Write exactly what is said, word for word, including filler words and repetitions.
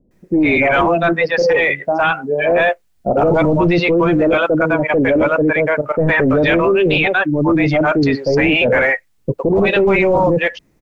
कि राहुल गांधी जैसे इंसान जो है, अगर मोदी जी कोई भी गलत कदम या फिर गलत तरीका करते हैं तो जरूरी नहीं है ना मोदी जी हर चीज सही करें, तो कोई ना कोई वो ऑब्जेक्शन